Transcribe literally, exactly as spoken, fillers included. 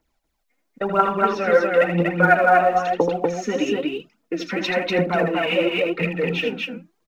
The well-preserved and revitalized Old City is protected by the Hague Convention.